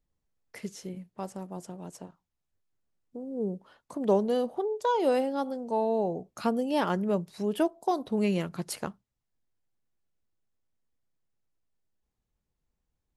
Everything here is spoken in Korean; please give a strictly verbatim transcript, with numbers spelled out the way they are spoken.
그지. 맞아, 맞아, 맞아. 오, 그럼 너는 혼자 여행하는 거 가능해? 아니면 무조건 동행이랑 같이 가?